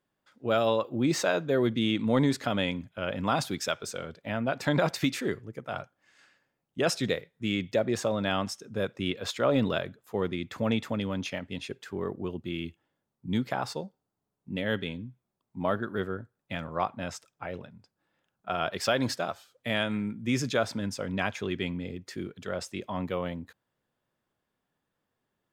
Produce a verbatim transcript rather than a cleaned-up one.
Well, we said there would be more news coming uh, in last week's episode, and that turned out to be true. Look at that. Yesterday, the W S L announced that the Australian leg for the twenty twenty-one Championship Tour will be Newcastle, Narrabeen, Margaret River, and Rottnest Island. Uh, exciting stuff. And these adjustments are naturally being made to address the ongoing